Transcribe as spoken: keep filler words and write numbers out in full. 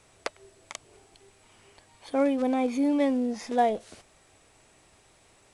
Sorry, when I zoom in, it's like